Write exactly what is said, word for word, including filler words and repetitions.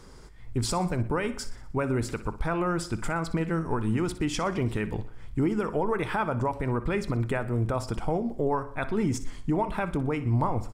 If something breaks, whether it's the propellers, the transmitter or the U S B charging cable, you either already have a drop-in replacement gathering dust at home, or at least you won't have to wait months